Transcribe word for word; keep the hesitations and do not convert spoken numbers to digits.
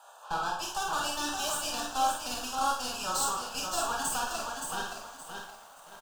Amatista Molina es director técnico de Biosur. Víctor, buenas tardes. Buenas tardes.